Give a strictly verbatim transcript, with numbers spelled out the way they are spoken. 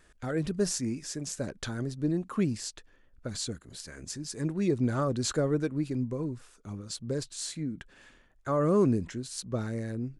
Our intimacy since that time has been increased by circumstances, and we have now discovered that we can both of us best suit our own interests by an